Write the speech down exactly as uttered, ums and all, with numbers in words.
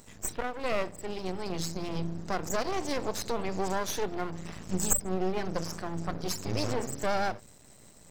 Справляется ли нынешний парк Зарядье вот в том его волшебном диснейлендовском фактически виде с